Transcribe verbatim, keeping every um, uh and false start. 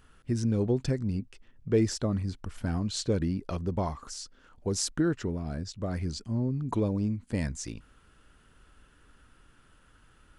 His noble technique, based on his profound study of the Bachs, was spiritualized by his own glowing fancy.